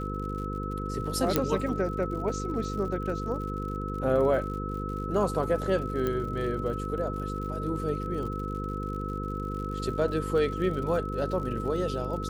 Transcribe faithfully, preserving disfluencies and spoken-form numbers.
C'est pour ça ah, que attends, cinquième, t'avais Wassim aussi dans ta classe, non? Euh, ouais. Non, c'était en quatrième que... Mais bah, tu connais, après, j'étais pas de ouf avec lui, hein. J'étais pas deux fois avec lui, mais moi... Attends, mais le voyage à Rome,